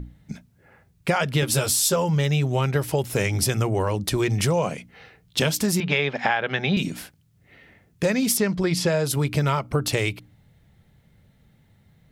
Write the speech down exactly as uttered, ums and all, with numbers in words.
God gives us so many wonderful things in the world to enjoy, just as he gave Adam and Eve. Then he simply says we cannot partake